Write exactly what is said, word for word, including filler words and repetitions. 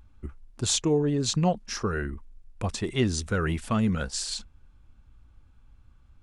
The story is not true, but it is very famous.